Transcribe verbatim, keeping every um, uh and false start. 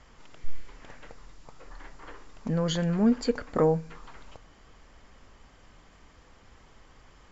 нужен мультик про